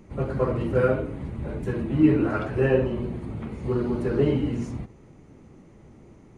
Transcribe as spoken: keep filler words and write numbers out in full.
أكبر مثال التدبير العقلاني والمتميز